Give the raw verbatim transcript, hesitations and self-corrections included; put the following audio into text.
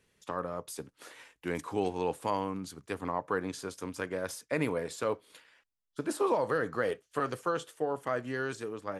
startups and doing cool little phones with different operating systems, I guess. Anyway, so so this was all very great. For the first four or five years, it was like,